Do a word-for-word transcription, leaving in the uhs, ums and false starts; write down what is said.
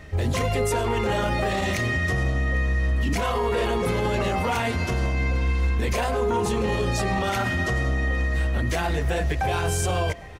And you can tell me nothing. You know that I'm doing it right. 내가 누군지 묻지 마. I'm Dali de Picasso.